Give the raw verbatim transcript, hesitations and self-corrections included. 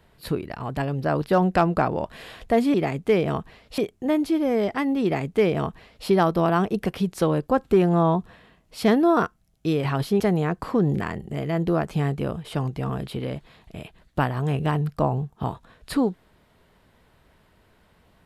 嘴啦，哦，大家毋知有这种感觉无？但是内底哦，是咱这个案例内底哦，是老大人伊家己做的决定哦。是安怎伊会后生遮尔啊困难？诶，咱拄仔听到上重的一个诶，别人的眼光吼，厝。